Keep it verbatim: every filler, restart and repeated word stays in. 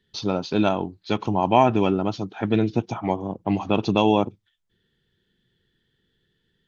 الأسئلة أو تذاكروا مع بعض، ولا مثلا تحب إن أنت تفتح مح- محاضرات تدور؟